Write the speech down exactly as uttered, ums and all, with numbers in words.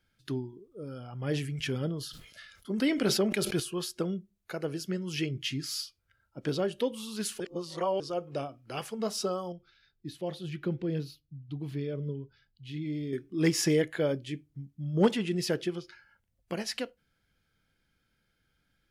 uh, há mais de vinte anos, tu não tem a impressão que as pessoas estão cada vez menos gentis, apesar de todos os esforços, apesar da, da fundação, esforços de campanhas do governo, de lei seca, de um monte de iniciativas, parece que a